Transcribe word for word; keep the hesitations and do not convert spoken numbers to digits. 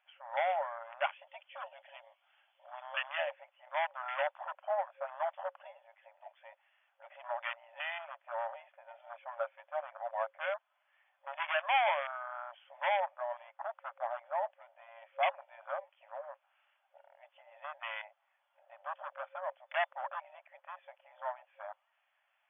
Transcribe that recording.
souvent euh, une architecture du crime, ou une manière effectivement de l'entreprendre, enfin une entreprise du crime. Donc c'est le crime organisé, les terroristes, les associations de malfaiteurs, les grands braqueurs, mais également euh, souvent dans les couples par exemple, des femmes ou des hommes qui vont euh, utiliser des, des d'autres personnes en tout cas pour exécuter ce qu'ils ont envie de faire.